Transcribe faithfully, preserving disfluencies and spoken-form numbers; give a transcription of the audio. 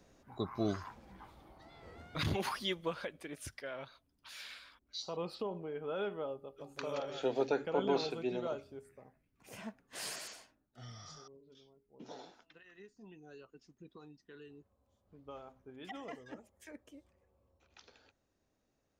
Какой пул? Ух, ебать, тридцать. Хорошо мы их, да, ребята? Постарались. Что вы так по боссу били? Андрей, резни меня, я хочу преклонить колени. Да, ты видел это, да?